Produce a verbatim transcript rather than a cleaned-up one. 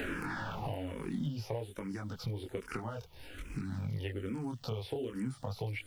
И сразу там Яндекс.Музыка открывает. Я говорю, ну вот Solar News по солнечному